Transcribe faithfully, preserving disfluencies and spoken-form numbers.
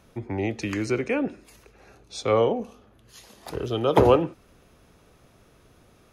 need to use it again. So there's another one.